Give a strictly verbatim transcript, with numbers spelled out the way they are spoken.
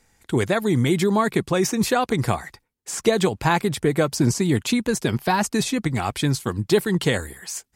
with every major marketplace and shopping cart. Schedule package pickups and see your cheapest and fastest shipping options from different carriers.